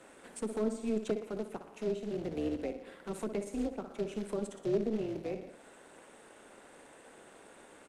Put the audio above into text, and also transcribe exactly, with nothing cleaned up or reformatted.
So first you check for the fluctuation in the nail bed. Now for testing the fluctuation, first hold the nail bed